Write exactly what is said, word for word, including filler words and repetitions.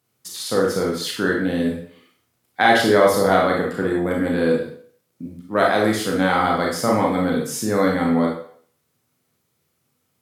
sorts of scrutiny. I actually also have like a pretty limited, right, at least for now, I have like somewhat limited ceiling on what